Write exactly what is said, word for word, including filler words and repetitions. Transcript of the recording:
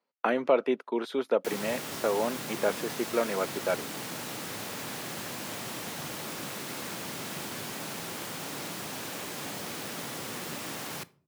Ha impartit cursos de primer, segon i tercer cicle universitari.